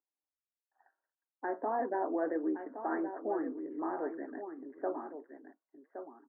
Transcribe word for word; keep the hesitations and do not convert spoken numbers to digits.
I thought about whether we should find coins and models in it, and so on. And so on.